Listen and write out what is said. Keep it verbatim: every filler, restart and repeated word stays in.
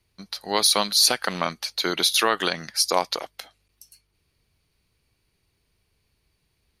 was on secondment to the struggling startup.